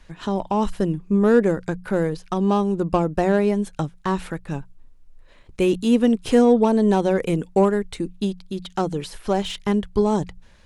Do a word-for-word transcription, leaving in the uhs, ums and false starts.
how often murder occurs among the barbarians of Africa. They even kill one another in order to eat each other's flesh and blood.